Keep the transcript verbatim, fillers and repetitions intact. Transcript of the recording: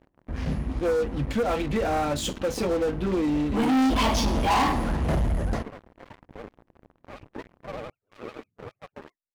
euh, il peut arriver à surpasser Ronaldo et...